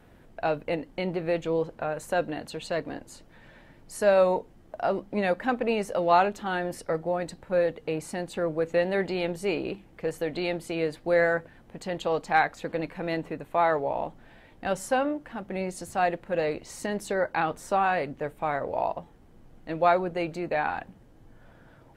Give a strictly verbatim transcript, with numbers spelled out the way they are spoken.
of in individual uh, subnets or segments. So, uh, you know, companies a lot of times are going to put a sensor within their D M Z, because their D M Z is where potential attacks are going to come in through the firewall. Now, some companies decide to put a sensor outside their firewall. And why would they do that?